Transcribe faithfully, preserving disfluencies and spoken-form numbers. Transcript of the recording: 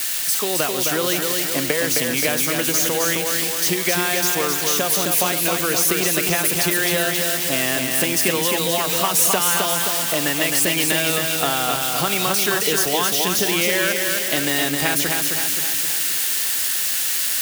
School that was really embarrassing. You guys remember this story? Two guys were shuffling, fighting over a seat in the cafeteria, and things get a little more hostile, and then next thing you know, uh, honey mustard is launched into the air, and then Pastor